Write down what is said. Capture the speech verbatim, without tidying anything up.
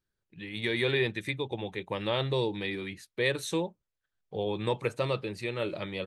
Y Yo, yo lo identifico como que cuando ando medio disperso o no prestando atención al- a mi